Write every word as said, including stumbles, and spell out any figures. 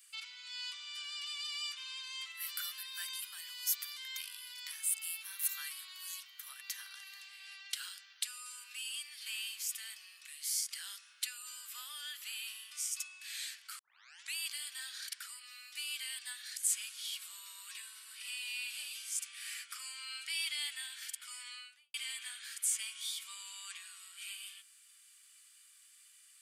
Willkommen bei gemalos punkt de, das GEMA-freie Musikportal. Dat du min liefsten bist, dat du wohl weißt. Wieder Nacht, komm wieder Nacht, sag wo du heißt. Komm wieder Nacht, komm wieder Nacht, sag wo du heißt.